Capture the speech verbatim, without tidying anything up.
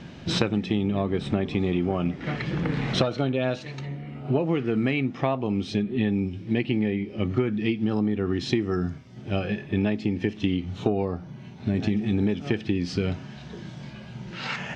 seventeenth of August nineteen eighty-one. So I was going to ask, what were the main problems in, in making a, a good eight millimeter receiver uh, in nineteen fifty-four, nineteen, in the mid fifties? Uh,